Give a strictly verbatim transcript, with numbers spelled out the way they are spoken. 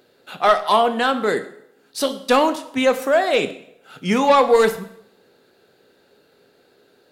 are all numbered. So don't be afraid. You are worth